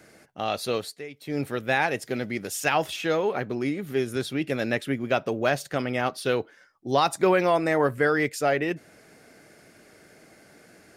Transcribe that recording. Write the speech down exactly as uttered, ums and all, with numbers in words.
Uh, so stay tuned for that. It's going to be the South show, I believe, is this week. And then next week we got the West coming out. So lots going on there. We're very excited.